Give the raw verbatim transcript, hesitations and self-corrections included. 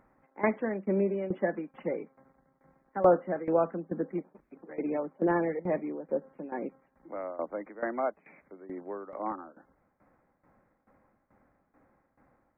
actor and comedian Chevy Chase. Hello, Chevy. Welcome to the People Speak Radio. It's an honor to have you with us tonight. Well, thank you very much for the word honor.